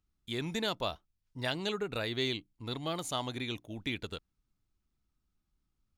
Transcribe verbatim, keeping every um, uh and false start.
എന്തിനാപ്പാ ഞങ്ങളുടെ ഡ്രൈവേയിൽ നിർമ്മാണ സാമഗ്രികൾ കൂട്ടിയിട്ടത്?